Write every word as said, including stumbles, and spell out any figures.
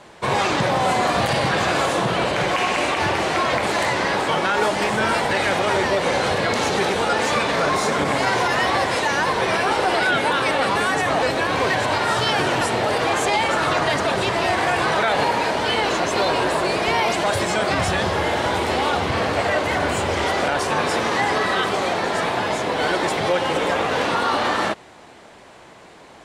Τον άλλο μήνα δέκα ευρώ λιγότερο. Για να σου πει τίποτα δεν σημαίνει ότι θα συγκεκριμένα. Μπράβο. Σωστό. Πώς πας στη ζώνη είσαι. Πράσινα είσαι. Καλό και στην κόκκινη.